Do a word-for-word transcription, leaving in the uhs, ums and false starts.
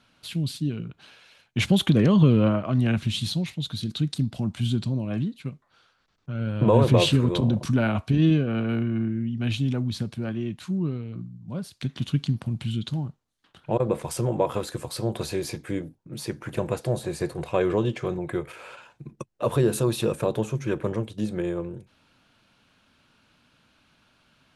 aussi. euh. Et je pense que d'ailleurs, euh, en y réfléchissant, je pense que c'est le truc qui me prend le plus de temps dans la vie, tu vois. Euh, Bah ouais, bah, réfléchir autour de faut- Poudlard R P, euh, imaginer là où ça peut aller et tout. euh, ouais, c'est peut-être le truc qui me prend le plus de temps. Ouais. Ouais, bah forcément, bah après, parce que forcément, toi, c'est c'est plus, c'est plus qu'un passe-temps, c'est c'est ton travail aujourd'hui, tu vois. Donc, euh, après, il y a ça aussi à faire attention, tu vois, il y a plein de gens qui disent, mais euh,